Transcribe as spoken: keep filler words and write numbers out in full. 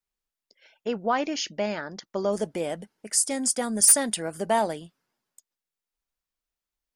A whitish band below the bib extends down the center of the belly.